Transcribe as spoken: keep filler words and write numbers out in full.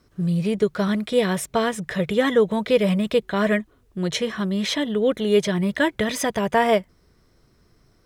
मेरी दुकान के आसपास घटिया लोगों के रहने के कारण मुझे हमेशा लूट लिए जाने का डर सताता है।